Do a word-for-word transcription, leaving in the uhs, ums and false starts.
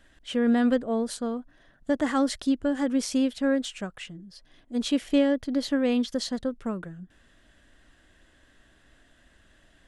She remembered also that the housekeeper had received her instructions, and she feared to disarrange the settled program.